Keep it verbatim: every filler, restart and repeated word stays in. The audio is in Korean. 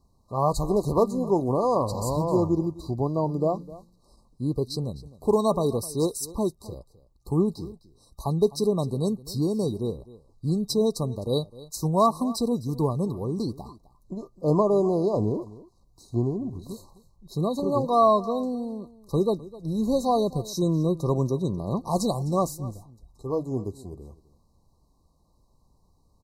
아, 자기네 개발 중인 거구나. 자, 새 기업 이름이 두 번 나옵니다. 이 백신은 코로나 바이러스의 스파이크, 돌기, 단백질을 만드는 디엔에이를 인체에 전달해 중화 항체를 유도하는 원리이다. 이거 엠알엔에이 아니에요? 디엔에이는 뭐지? 진화생명과학은 저희가 이 회사의 백신을 들어본 적이 있나요? 아직 안 나왔습니다. 개발 중인 백신이래요.